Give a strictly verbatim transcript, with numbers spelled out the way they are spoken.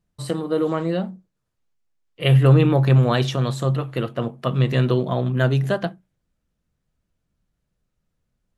conocemos de la humanidad es lo mismo que hemos hecho nosotros que lo estamos pa- metiendo a una Big Data.